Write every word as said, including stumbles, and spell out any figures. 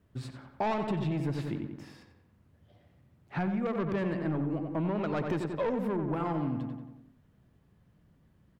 onto Jesus' feet. Have you ever been in a, a moment like this, overwhelmed